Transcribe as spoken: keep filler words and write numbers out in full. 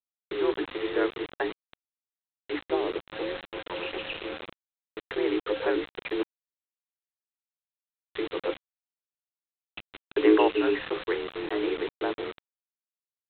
Nobody served his bank. He saw the place. He clearly proposed to kill people, but involved no suffering in any level.